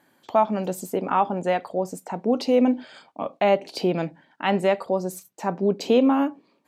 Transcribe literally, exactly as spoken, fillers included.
gesprochen und das ist eben auch ein sehr großes Tabuthemen, äh, Themen, ein sehr großes Tabuthema